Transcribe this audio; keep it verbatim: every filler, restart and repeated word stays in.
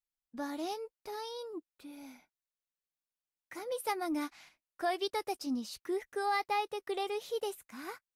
バレンタインって、神様が恋人たちに祝福を与えてくれる日ですか？